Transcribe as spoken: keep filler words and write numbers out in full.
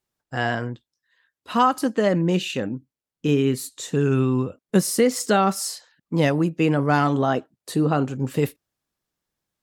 And part of their mission is to assist us. Yeah, we've been around like two hundred fifty